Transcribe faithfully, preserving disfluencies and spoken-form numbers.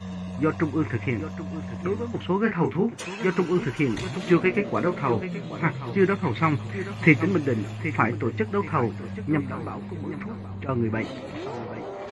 do Trung ương thực hiện. Đối với một số cái thầu thuốc do Trung ương thực hiện chưa có kết quả đấu thầu hoặc chưa đấu thầu xong thì tỉnh Bình Định phải tổ chức đấu thầu nhằm đảm bảo cung ứng thuốc cho người bệnh.